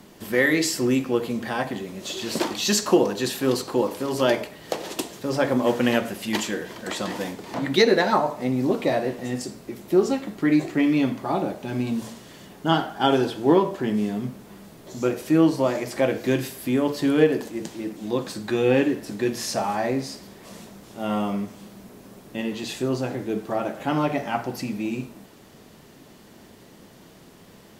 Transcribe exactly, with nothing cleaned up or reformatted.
Very sleek looking packaging. It's just it's just cool. It just feels cool. It feels like it feels like I'm opening up the future or something. You get it out and you look at it and it's it feels like a pretty premium product. I mean, not out of this world premium, but it feels like it's got a good feel to it. It, it, it looks good. It's a good size. Um, and it just feels like a good product. Kind of like an Apple T V.